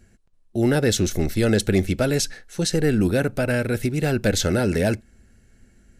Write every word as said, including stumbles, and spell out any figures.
Una de sus funciones principales fue ser el lugar para recibir al personal de alto